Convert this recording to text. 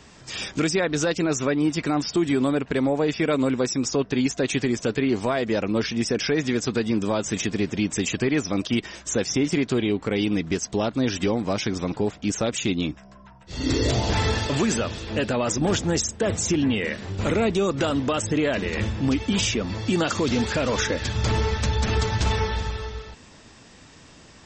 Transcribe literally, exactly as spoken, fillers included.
Друзья, обязательно звоните к нам в студию. Номер прямого эфира ноль восемьсот триста четыреста три. Вайбер ноль шестьдесят шесть девятьсот один двадцать четыре тридцать четыре. Звонки со всей территории Украины бесплатные. Ждем ваших звонков и сообщений. Вызов – это возможность стать сильнее. Радио Донбасс Реалии. Мы ищем и находим хорошее.